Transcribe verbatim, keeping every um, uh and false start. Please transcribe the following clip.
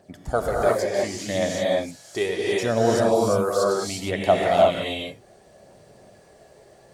perfect execution and did journalism first, media company.